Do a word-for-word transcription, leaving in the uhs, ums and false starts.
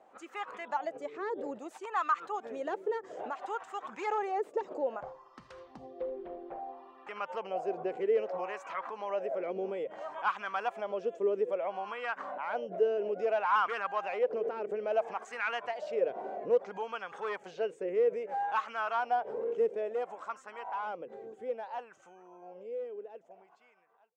اتفاق تابع الاتحاد ودوسينا محطوط ملفنا محطوط فوق بيرو رئاسة الحكومة. كما طلبنا وزير الداخلية نطلبوا رئاسة الحكومة والوظيفة العمومية، احنا ملفنا موجود في الوظيفة العمومية عند المدير العام، بالها بوضعيتنا وتعرف الملف ناقصين على تأشيرة، نطلبوا منهم خويا في الجلسة هذه احنا رانا ثلاثة آلاف وخمسمائة عامل، فينا ألف ومئة ولا ألف ومئتين